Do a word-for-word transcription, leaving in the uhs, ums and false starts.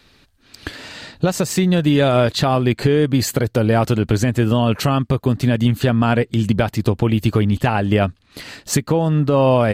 L'assassinio di uh, Charlie Kirby, stretto alleato del presidente Donald Trump, continua ad infiammare il dibattito politico in Italia. Secondo